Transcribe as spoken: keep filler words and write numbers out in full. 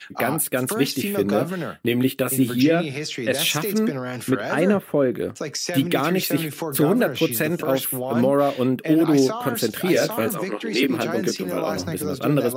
ganz, ganz wichtig finde, nämlich, dass sie hier es schaffen, mit einer Folge, die gar nicht sich zu hundert Prozent auf Mora und Odo konzentriert, weil es auch noch eine Nebenhandlung gibt und weil auch noch ein bisschen was anderes